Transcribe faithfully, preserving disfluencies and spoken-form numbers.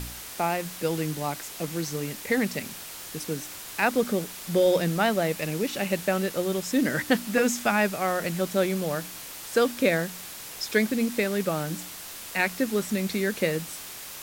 five building blocks of resilient parenting. This was applicable in my life, and I wish I had found it a little sooner. Those five are, and he'll tell you more, self-care, strengthening family bonds, active listening to your kids,